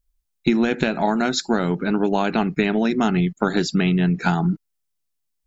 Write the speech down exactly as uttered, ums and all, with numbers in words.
He lived at Arnos Grove and relied on family money for his main income.